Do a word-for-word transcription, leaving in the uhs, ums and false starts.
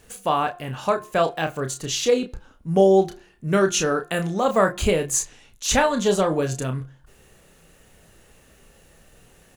fought and heartfelt efforts to shape, mold, nurture, and love our kids challenges our wisdom,